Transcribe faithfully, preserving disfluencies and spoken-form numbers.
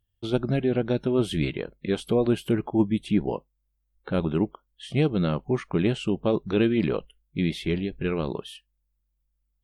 Загнали рогатого зверя, и оставалось только убить его. Как вдруг с неба на опушку леса упал гравелет, и веселье прервалось.